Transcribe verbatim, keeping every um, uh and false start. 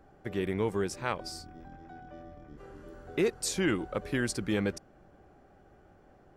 navigating over his house. It, too, appears to be a